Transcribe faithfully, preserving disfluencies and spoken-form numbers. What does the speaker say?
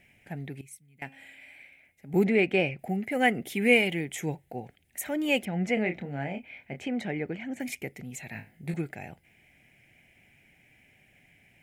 감독이 있습니다. 모두에게 공평한 기회를 주었고 선의의 경쟁을 통하여 팀 전력을 향상시켰던 이 사람 누굴까요?